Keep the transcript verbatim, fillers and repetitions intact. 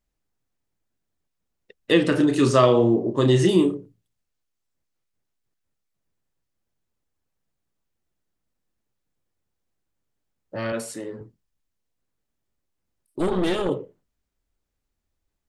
Ele tá tendo que usar o, o conezinho? Ah, sim. O meu.